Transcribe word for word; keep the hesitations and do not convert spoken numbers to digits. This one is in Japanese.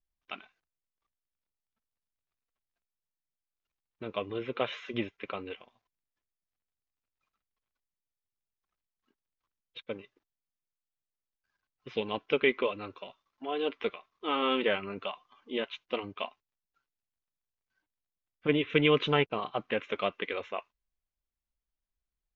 たね。なんか難しすぎるって感じだわ。確かに。そう、納得いくわ。なんか、前にやってたか、うーん、みたいな、なんか、いや、ちょっとなんか、腑に、腑に落ちない感あったやつとかあったけどさ、